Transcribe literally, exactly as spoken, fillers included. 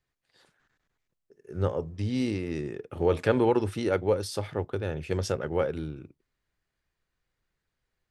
نقضيه. هو الكامب برضه فيه اجواء الصحراء وكده، يعني فيه مثلا اجواء ال...